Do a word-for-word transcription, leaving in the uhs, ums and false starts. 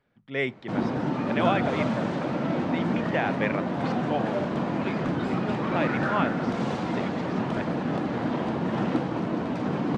leikkimässä. Ja ne on aika innoissaan. Ei mitään verrattavasti tohon. Oli jotain eri maailmassa. Se yksissä näin.